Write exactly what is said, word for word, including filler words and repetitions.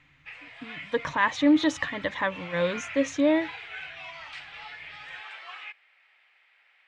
the classrooms just kind of have rows this year.